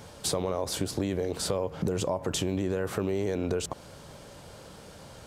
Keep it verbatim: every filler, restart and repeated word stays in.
someone else who's leaving. So there's opportunity there for me, and there's